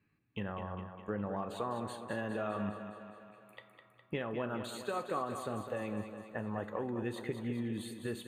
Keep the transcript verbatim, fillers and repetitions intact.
you know, um, written a lot of songs, and um, you know, when I'm stuck on something and I'm like, oh, this could use this